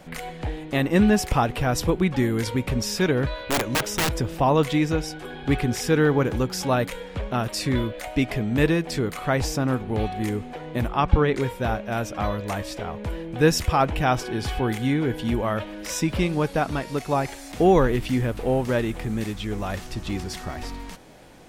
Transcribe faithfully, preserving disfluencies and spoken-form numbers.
And in this podcast, what we do is we consider what it looks like to follow Jesus. We consider what it looks like uh, to be committed to a Christ-centered worldview and operate with that as our lifestyle. This podcast is for you if you are seeking what that might look like, or if you have already committed your life to Jesus Christ.